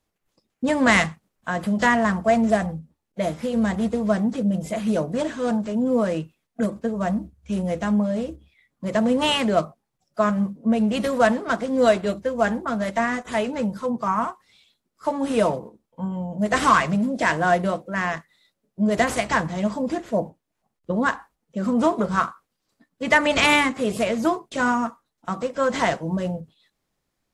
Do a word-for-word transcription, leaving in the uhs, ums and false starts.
Nhưng mà à, chúng ta làm quen dần để khi mà đi tư vấn thì mình sẽ hiểu biết hơn cái người được tư vấn thì người ta mới người ta mới nghe được. Còn mình đi tư vấn mà cái người được tư vấn mà người ta thấy mình không có không hiểu, người ta hỏi mình không trả lời được là người ta sẽ cảm thấy nó không thuyết phục, đúng không ạ? Thì không giúp được họ. Vitamin E thì sẽ giúp cho uh, cái cơ thể của mình